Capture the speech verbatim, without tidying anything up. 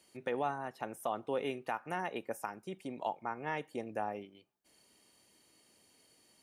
เป็นไปว่าฉันสอนตัวเองจากหน้าเอกสารที่พิมพ์ออกมาง่ายเพียงใด